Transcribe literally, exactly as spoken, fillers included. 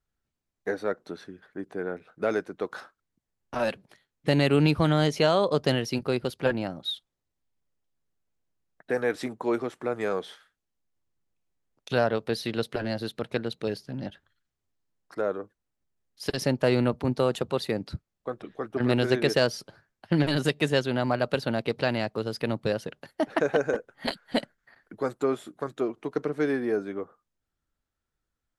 Exacto, sí, literal. Dale, te toca. A ver, ¿tener un hijo no deseado o tener cinco hijos planeados? Tener cinco hijos planeados. Claro, pues si los planeas es porque los puedes tener. Claro. Sesenta y uno punto ocho por ciento. ¿Cuánto, cuál tú Al menos de que preferirías? seas, al menos de que seas una mala persona que planea cosas que no puede hacer. ¿Cuántos, cuánto, tú qué preferirías, digo?